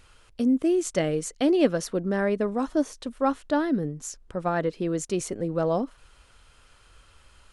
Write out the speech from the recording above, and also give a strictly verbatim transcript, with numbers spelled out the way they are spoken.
In these days, any of us would marry the roughest of rough diamonds, provided he was decently well off.